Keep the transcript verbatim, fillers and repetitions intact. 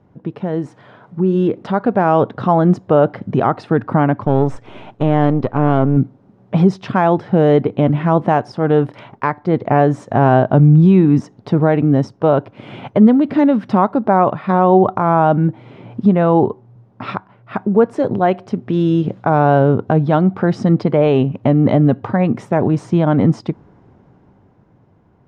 because we talk about Colin's book, The Oxford Chronicles, and um, his childhood and how that sort of acted as uh, a muse to writing this book. And then we kind of talk about how, um, you know, how, what's it like to be uh, a young person today, and, and the pranks that we see on Instagram.